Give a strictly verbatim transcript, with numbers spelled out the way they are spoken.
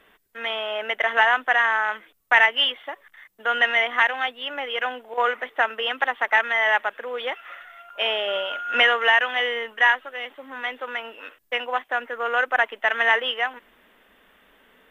me, me trasladan para, para Guisa, donde me dejaron allí, me dieron golpes también para sacarme de la patrulla. Eh, me doblaron el brazo, que en esos momentos me, tengo bastante dolor, para quitarme la liga.